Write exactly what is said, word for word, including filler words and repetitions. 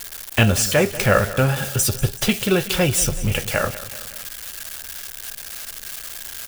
An escape character is a particular case of meta character.